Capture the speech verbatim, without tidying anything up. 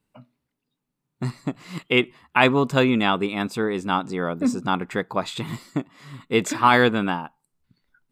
it. I will tell you now, the answer is not zero. This is not a trick question. It's higher than that.